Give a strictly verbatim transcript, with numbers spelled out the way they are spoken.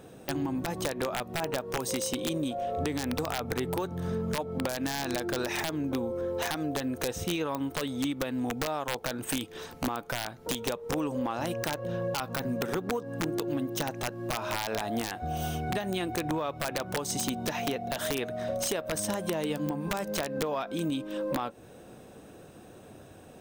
yang membaca doa pada posisi ini dengan doa berikut, Rabbana lakal hamdu hamdan katsiran thayyiban mubarakan fih, maka tiga puluh malaikat akan berebut untuk mencatat pahalanya. Dan yang kedua, pada posisi tahiyat akhir, siapa saja yang membaca doa ini maka